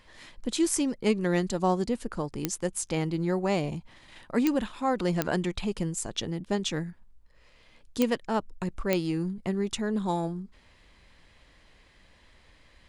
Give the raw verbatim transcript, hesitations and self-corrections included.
But you seem ignorant of all the difficulties that stand in your way, or you would hardly have undertaken such an adventure. Give it up, I pray you, and return home.